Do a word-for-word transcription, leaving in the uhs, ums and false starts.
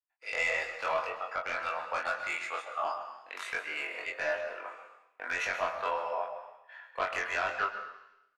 e tutte le volte manca prendono un po' in anticipo, se no rischio di, di perderlo. Invece hai fatto qualche viaggio?